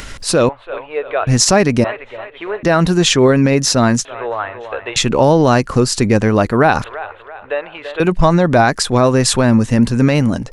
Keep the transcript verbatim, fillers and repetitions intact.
So, when he had got his sight again, he went down to the shore and made signs to the lions that they should all lie close together like a raft. Then he stood upon their backs while they swam with him to the mainland.